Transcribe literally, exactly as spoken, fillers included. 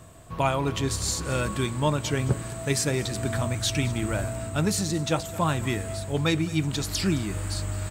Biologists uh, doing monitoring, they say it has become extremely rare. And this is in just five years, or maybe even just three years.